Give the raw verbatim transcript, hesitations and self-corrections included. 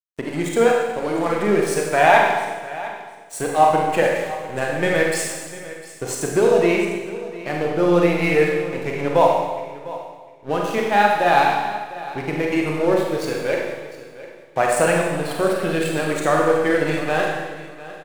to get used to it, but what we want to do is sit back, sit up and kick. And that mimics the stability and mobility needed in kicking a ball. Once you have that, we can make it even more specific by setting up in this first position that we started with here in the event.